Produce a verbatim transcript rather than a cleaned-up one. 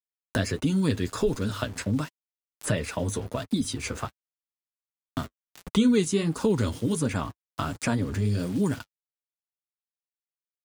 但是丁谓对寇准很崇拜，在朝做官一起吃饭。啊，丁谓见寇准胡子上啊沾有这个污染，